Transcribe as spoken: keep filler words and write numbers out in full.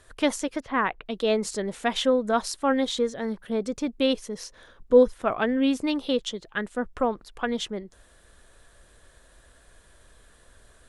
anarchistic attack against an official thus furnishes an accredited basis both for unreasoning hatred and for prompt punishment.